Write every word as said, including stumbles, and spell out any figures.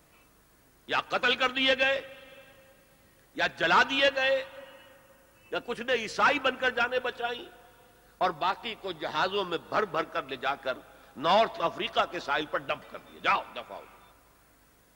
या कत्ल कर दिए गए, या जला दिए गए, या कुछ ने ईसाई बनकर जाने बचाई, और बाकी को जहाजों में भर भर कर ले जाकर नॉर्थ अफ्रीका के साहिल पर डंप कर दिए, जाओ दफा हो।